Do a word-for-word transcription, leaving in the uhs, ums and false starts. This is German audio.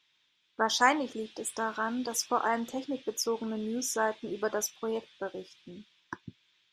Wahrscheinlich liegt es daran, dass vor allem technikbezogene Newsseiten über das Projekt berichten.